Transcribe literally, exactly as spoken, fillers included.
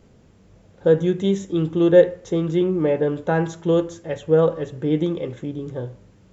her duties included changing Madam Tan's clothes as well as bathing and feeding her